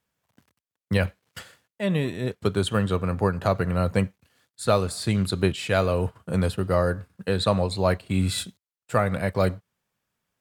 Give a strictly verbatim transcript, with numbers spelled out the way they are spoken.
Yeah. And it, it, but this brings up an important topic, and I think Silas seems a bit shallow in this regard. It's almost like he's trying to act like